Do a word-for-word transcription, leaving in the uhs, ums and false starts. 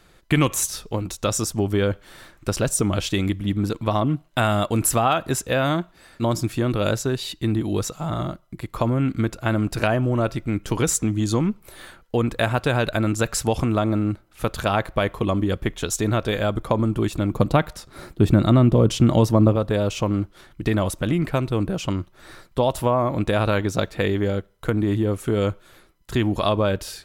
genutzt. Und das ist, wo wir das letzte Mal stehen geblieben waren. Äh, und zwar ist er neunzehnhundertvierunddreißig in die U S A gekommen mit einem dreimonatigen Touristenvisum. Und er hatte halt einen sechs Wochen langen Vertrag bei Columbia Pictures. Den hatte er bekommen durch einen Kontakt, durch einen anderen deutschen Auswanderer, der schon, mit dem er aus Berlin kannte und der schon dort war. Und der hat halt gesagt, hey, wir können dir hier für Drehbucharbeit